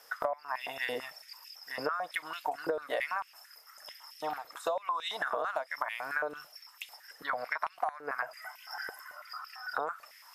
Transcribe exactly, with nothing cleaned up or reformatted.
con này thì, thì nói chung nó cũng đơn giản lắm. Nhưng một số lưu ý nữa là các bạn nên dùng cái tấm tôn này nè. Đó.